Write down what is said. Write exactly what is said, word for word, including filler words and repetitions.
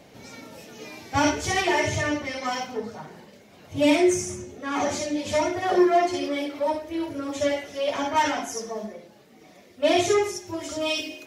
Babcia Jasia była głucha, więc na osiemdziesiąte urodziny kupił wnuczek jej aparat słuchowy. Miesiąc później